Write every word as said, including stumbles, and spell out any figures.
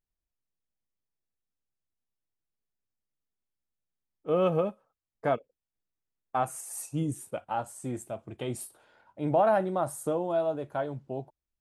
Aham. Cara, assista, assista, porque é isso. Embora a animação ela decaia um pouco.